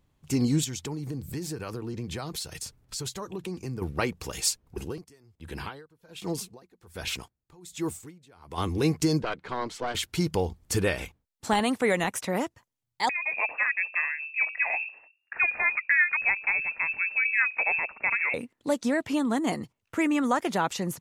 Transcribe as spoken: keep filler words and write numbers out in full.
LinkedIn users don't even visit other leading job sites. So start looking in the right place. With LinkedIn, you can hire professionals like a professional. Post your free job on linkedin.com slash people today. Planning for your next trip? Like European linen, premium luggage options,